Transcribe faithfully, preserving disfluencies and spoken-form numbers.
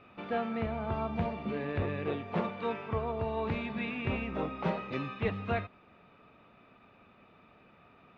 Dame a morder el fruto prohibido, empieza